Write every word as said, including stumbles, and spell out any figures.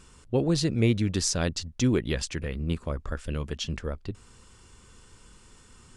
What was it made you decide to do it yesterday? Nikolai Parfenovich interrupted.